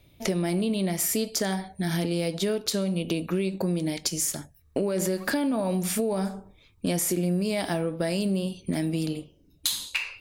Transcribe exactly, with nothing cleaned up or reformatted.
themanini na sita na hali ya joto ni degree kumi na tisa. Uwezekano wa mvua ni asilimia arobaini na mbili.